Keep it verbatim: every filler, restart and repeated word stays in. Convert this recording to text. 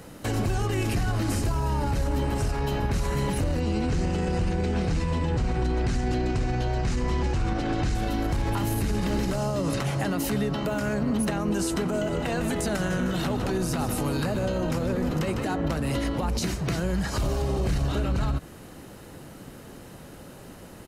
And I feel it burn down this river every turn. Hope is our four-letter word. Make that money, watch it burn. Oh, but I'm not